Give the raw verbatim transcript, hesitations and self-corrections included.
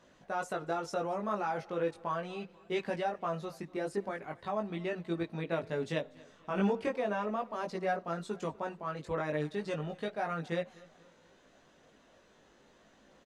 सरदार सरोवर में live storage पानी एक हजार पांच सौ सित्यासी पॉइंट अठावन मिलियन क्यूबिक मीटर थयुं छे अने मुख्य केनाल में पांच हजार पांच सौ चौपन पानी छोड़ाई रह्युं छे, जेनुं मुख्य कारण छे